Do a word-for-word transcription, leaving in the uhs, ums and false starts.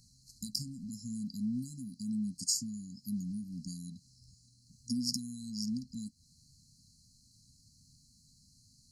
I come up behind another enemy patrol on the riverbed. These guys look like